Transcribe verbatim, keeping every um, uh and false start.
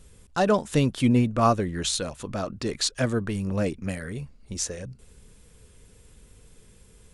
"I don't think you need bother yourself about Dick's ever being late, Mary," he said.